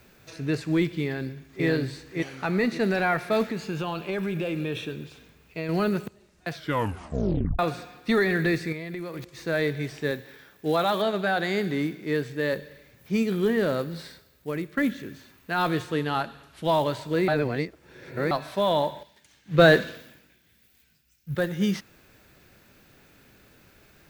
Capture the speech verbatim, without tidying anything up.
this weekend is, it, I mentioned that our focus is on everyday missions. And one of the things I asked John, I was, if you were introducing Andy, what would you say? And he said, well, what I love about Andy is that he lives what he preaches. Now, obviously not flawlessly, by the way, without fault, but, but he's